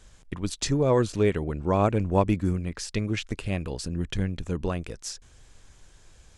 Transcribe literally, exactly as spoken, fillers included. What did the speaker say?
It was two hours later when Rod and Wobbegong extinguished the candles and returned to their blankets.